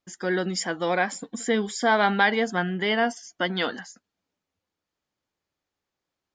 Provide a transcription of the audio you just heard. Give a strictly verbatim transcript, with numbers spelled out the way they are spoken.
colonizadoras se usaban varias banderas españolas.